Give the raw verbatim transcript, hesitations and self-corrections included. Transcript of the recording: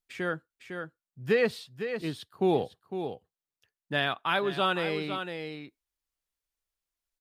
sure, sure. This, this is cool. Is cool. Now, I was now, on a, I was on a